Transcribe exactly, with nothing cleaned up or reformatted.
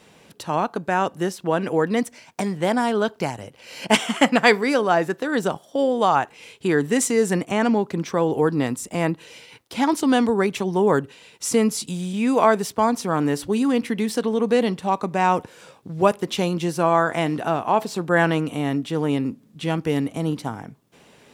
talk about this one ordinance, and then I looked at it and I realized that there is a whole lot here. This is an animal control ordinance. And Councilmember Rachel Lord, since you are the sponsor on this, will you introduce it a little bit and talk about what the changes are? And uh, Officer Browning and Jillian, jump in anytime.